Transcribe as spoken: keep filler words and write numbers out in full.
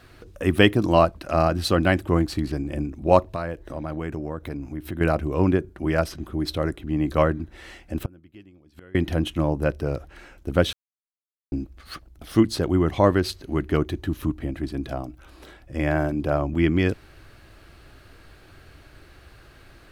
a vacant lot. Uh, this is our ninth growing season, and walked by it on my way to work, and we figured out who owned it. We asked them, could we start a community garden? And from the beginning, it was very intentional that the, the vegetables and f- fruits that we would harvest would go to two food pantries in town. And uh, we immediately